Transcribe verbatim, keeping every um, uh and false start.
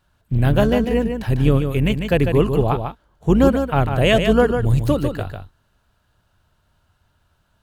ᱱᱟᱜᱟᱞᱮᱱᱰ ᱨᱮᱱ ᱛᱷᱟᱹᱱᱤᱭᱚ ᱮᱱᱮᱡ ᱠᱟᱹᱨᱤᱜᱚᱞ ᱠᱚᱣᱟᱜ ᱦᱩᱱᱟᱹᱨ ᱟᱨ ᱫᱟᱭᱟ ᱫᱩᱞᱟᱹᱲ ᱢᱚᱦᱤᱛᱚᱜ ᱞᱮᱠᱟ ᱾